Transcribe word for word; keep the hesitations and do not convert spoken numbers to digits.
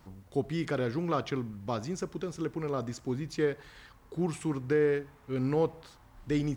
copiii care ajung la acel bazin să putem să le punem la dispoziție cursuri de înot, de inițiativă.